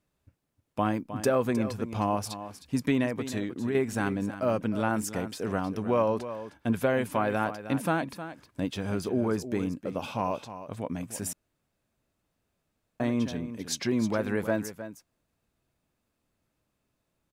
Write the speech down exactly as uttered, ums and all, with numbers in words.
By, By delving, delving into the past, into the past he's been he's able been to re-examine, re-examine urban landscapes around the world and verify and that, that, in fact, nature has always been at the heart of what makes us change and extreme weather events